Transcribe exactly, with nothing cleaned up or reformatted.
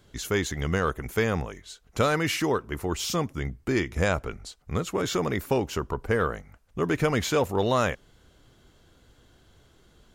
facing American families. Time is short before something big happens, and that's why so many folks are preparing. They're becoming self-reliant.